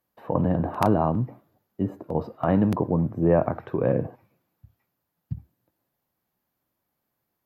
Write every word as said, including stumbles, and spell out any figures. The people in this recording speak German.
von Herrn Hallam ist aus einem Grund sehr aktuell.